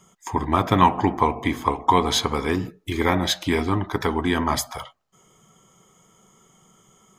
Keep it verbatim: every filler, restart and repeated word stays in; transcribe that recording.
Format en el Club Alpí Falcó de Sabadell i gran esquiador en categoria màster.